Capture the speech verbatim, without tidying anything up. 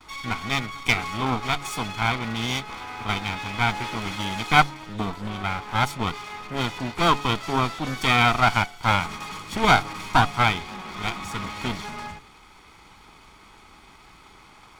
หนักแน่นแก่นลูกและส่งท้ายวันนี้รายงานทางด้านเทคโนโลยีนะครับโหลดมีลาพาสเวิร์ดเมื่อ Google เปิดตัวกุญแจรหัสผ่านชั่วปลอดภัยและสนุกขึ้น